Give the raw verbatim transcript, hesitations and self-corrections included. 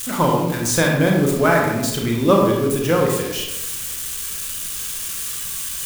home and sent men with wagons to be loaded with the jellyfish.